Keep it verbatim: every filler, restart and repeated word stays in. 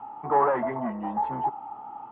應該咧已經完完全全。